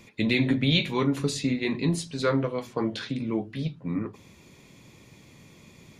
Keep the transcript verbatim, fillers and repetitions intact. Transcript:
In dem Gebiet wurden Fossilien insbesondere von Trilobiten